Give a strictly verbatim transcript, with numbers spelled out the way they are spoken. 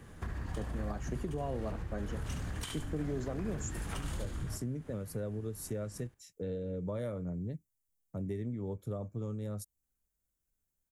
etmeye başlıyor ki doğal olarak bence. Twitter'ı gözlemliyor musun? Kesinlikle mesela burada siyaset e, bayağı önemli. Hani dediğim gibi o Trump'ın örneği